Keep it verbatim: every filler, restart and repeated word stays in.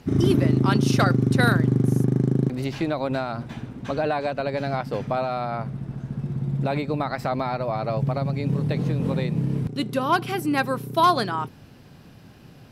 even on sharp turns. Desisyon ako na mag-alaga talaga ng aso para lagi ko makasama araw-araw para maging protection ko rin. The dog has never fallen off